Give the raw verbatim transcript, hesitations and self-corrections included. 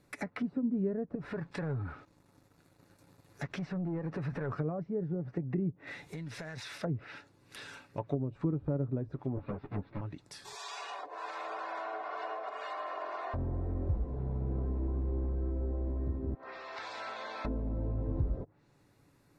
Ek kies om die Here te vertrou. Ek kies om die Here te vertrou. Galasiërs hoofstuk drie en vers vyf. Maar kom ons voor ons verder luister, kom ons luister ons na lied.